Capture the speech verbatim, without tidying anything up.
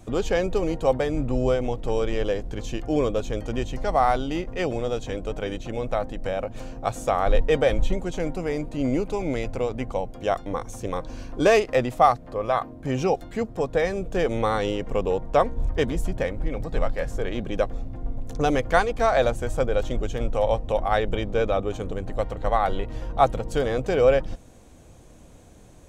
duecento unito a ben due motori elettrici, uno da centodieci cavalli e uno da centotredici, montati per assale, e ben cinquecentoventi newton metro di coppia massima. Lei è di fatto la Peugeot più potente mai prodotta e, visti i tempi, non poteva che essere ibrida. La meccanica è la stessa della cinquecentootto Hybrid da duecentoventiquattro cavalli a trazione anteriore,